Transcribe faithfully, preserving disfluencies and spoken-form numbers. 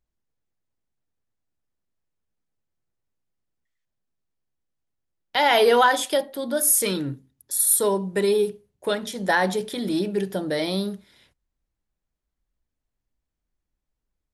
É, eu acho que é tudo assim, sobre quantidade e equilíbrio também.